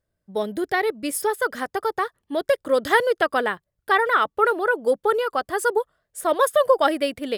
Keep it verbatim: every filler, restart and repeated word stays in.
ବନ୍ଧୁତାରେ ବିଶ୍ୱାସଘାତକତା ମୋତେ କ୍ରୋଧାନ୍ୱିତ କଲା, କାରଣ ଆପଣ ମୋର ଗୋପନୀୟ କଥାସବୁ ସମସ୍ତଙ୍କୁ କହିଦେଇଥିଲେ।